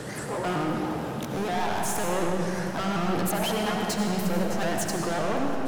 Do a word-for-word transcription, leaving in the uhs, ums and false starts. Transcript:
Um, yeah, so um, it's actually an opportunity for the plants to grow